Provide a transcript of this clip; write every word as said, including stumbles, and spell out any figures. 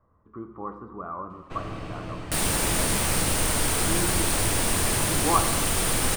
brute force as well, and it's fighting shadow. One.